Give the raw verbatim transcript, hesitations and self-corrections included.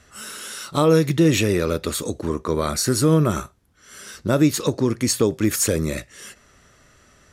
Ale kdeže je letos okurková sezóna? Navíc okurky stouply v ceně.